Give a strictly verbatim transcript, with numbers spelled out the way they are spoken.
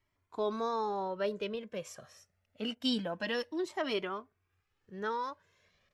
como veinte mil pesos el kilo, pero un llavero no